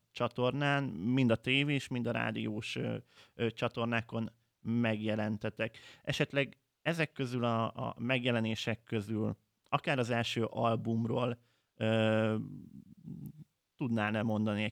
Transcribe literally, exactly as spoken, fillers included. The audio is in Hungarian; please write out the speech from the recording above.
csatornán, mind a tévés, mind a rádiós ö, ö, csatornákon megjelentetek. Esetleg ezek közül a, a megjelenések közül, akár az első albumról ö, tudnál-e mondani